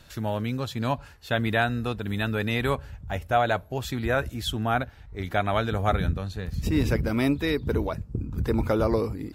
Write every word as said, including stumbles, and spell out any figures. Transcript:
próximo domingo, sino ya mirando, terminando enero, ahí estaba la posibilidad y sumar el Carnaval de los Barrios, entonces. Sí, exactamente, pero igual, tenemos que hablarlo y,